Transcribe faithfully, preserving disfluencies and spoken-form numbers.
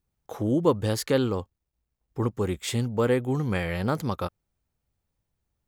खूब अभ्यास केल्लो, पूण परिक्षेंत बरे गूण मेळ्ळे नात म्हाका.